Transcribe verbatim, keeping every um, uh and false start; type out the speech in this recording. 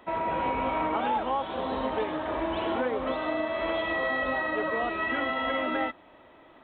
How many losses did you bring? Three. You brought two, two men.